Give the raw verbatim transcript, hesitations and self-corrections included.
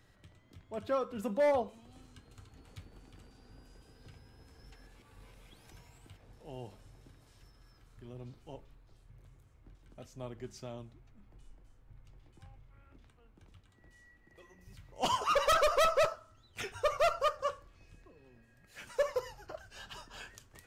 Watch out, there's a ball! Oh. You let him... Oh. That's not a good sound.